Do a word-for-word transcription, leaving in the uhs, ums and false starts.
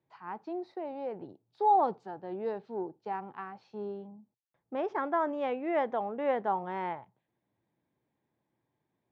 茶经岁月里作者的岳父江阿兴。没想到你也越懂略懂哎。